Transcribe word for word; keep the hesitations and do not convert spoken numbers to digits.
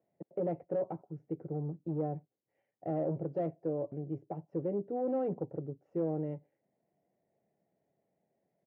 Electro Acoustic Room Here. È un progetto di Spazio ventuno in coproduzione